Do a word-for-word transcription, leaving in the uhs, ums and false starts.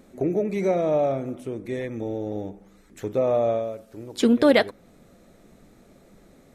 Chúng tôi đã